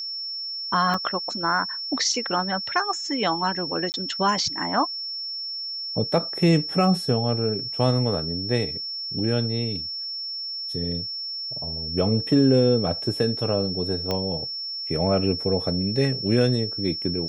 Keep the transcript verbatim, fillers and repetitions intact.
아, 그렇구나. 혹시 그러면 프랑스 영화를 원래 좀 좋아하시나요? 어, 딱히 프랑스 영화를 좋아하는 건 아닌데, 우연히 이제, 어, 명필름 아트 센터라는 곳에서 이렇게 영화를 보러 갔는데, 우연히 그게 있길래